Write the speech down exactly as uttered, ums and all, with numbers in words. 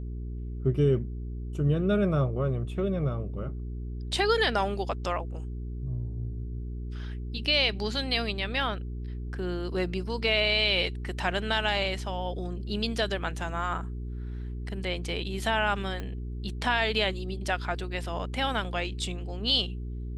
그게 좀 옛날에 나온 거야? 아니면 최근에 나온 거야? 최근에 나온 것 같더라고. 음, 이게 무슨 내용이냐면, 그, 왜 미국에 그 다른 나라에서 온 이민자들 많잖아. 근데 이제 이 사람은 이탈리안 이민자 가족에서 태어난 거야, 이 주인공이.